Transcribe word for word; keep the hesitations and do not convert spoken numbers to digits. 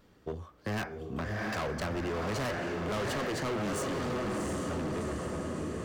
นะฮะมาเก่าจังวิดีโอไม่ใช่เราชอบไปเช่า วี ซี